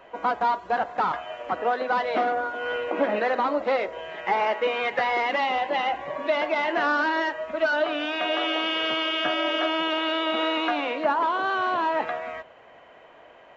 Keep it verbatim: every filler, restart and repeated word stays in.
साहब गरज का पटरोली वाले मेरे मामू थे ऐसे तेरे से बेगना रोई